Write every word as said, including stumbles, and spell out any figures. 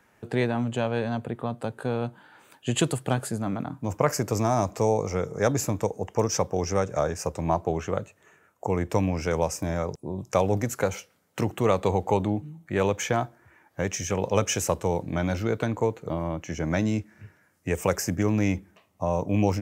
triedam v Jave napríklad, tak že čo to v praxi znamená? No v praxi to znamená to, že ja by som to odporúčal používať, aj sa to má používať, kvôli tomu, že vlastne tá logická štruktúra toho kódu je lepšia, hej, čiže lepšie sa to manažuje ten kód, čiže mení, je flexibilný, umožňuje